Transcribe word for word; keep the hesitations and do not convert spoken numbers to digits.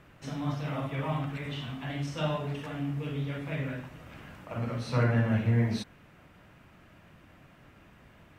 a monster of your own creation, and if so, which one will be your favorite? I'm, I'm sorry, man, my hearing's